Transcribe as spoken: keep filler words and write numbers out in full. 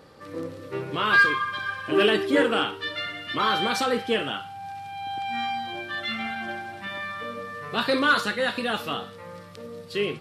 Más. El de la izquierda. Más, más a la izquierda. Bajen más, aquella jirafa. Sí.